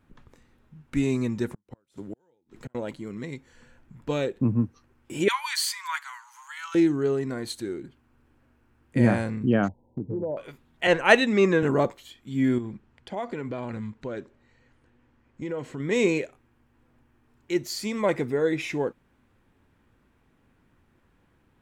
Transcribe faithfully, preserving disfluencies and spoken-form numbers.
being in different parts of the world, kind of like you and me. But mm-hmm. he always seemed like a really, really nice dude. And, yeah, yeah. You know, and I didn't mean to interrupt you talking about him, but, you know, for me, it seemed like a very short